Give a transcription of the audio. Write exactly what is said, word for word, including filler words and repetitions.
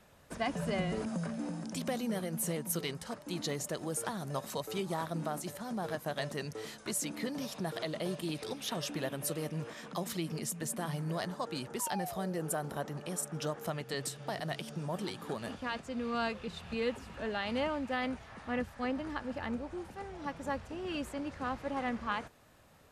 Wechseln. Die Berlinerin zählt zu den Top-D Js der U S A. Noch vor vier Jahren war sie Pharma-Referentin, bis sie kündigt, nach L A geht, um Schauspielerin zu werden. Auflegen ist bis dahin nur ein Hobby, bis eine Freundin Sandra den ersten Job vermittelt, bei einer echten Model-Ikone. Ich hatte nur gespielt alleine und dann meine Freundin hat mich angerufen und hat gesagt, hey, Cindy Crawford hat ein Part.